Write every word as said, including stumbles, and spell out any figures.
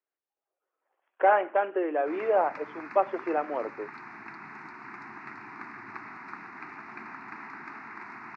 Cada instante de la vida es un paso hacia la muerte.